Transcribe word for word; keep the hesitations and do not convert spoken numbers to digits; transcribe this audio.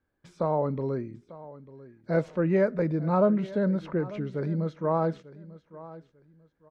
saw and believed. As for yet they did not understand the Scriptures, that he must rise